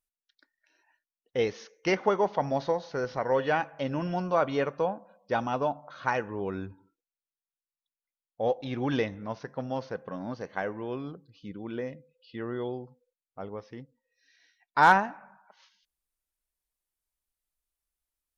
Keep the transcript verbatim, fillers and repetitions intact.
Es, ¿qué juego famoso se desarrolla en un mundo abierto llamado Hyrule? O Hyrule, no sé cómo se pronuncia, Hyrule, Hyrule, Hyrule, algo así. A,